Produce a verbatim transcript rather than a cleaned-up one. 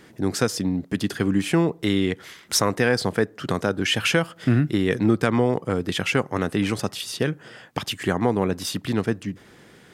Et donc ça, c'est une petite révolution et ça intéresse en fait tout un tas de chercheurs mmh. et notamment euh, des chercheurs en intelligence artificielle, particulièrement dans la discipline en fait du